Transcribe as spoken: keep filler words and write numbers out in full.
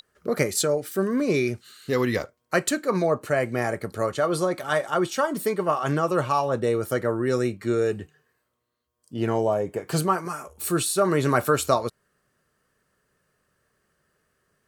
Okay, so for me... Yeah, what do you got? I took a more pragmatic approach. I was like, I, I was trying to think about another holiday with like a really good, you know, like, because my, my, for some reason, my first thought was